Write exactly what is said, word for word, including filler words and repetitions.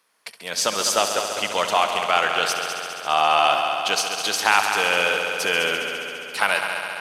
you know, some of the stuff that people are talking about are just, uh, just, just have to, to kind of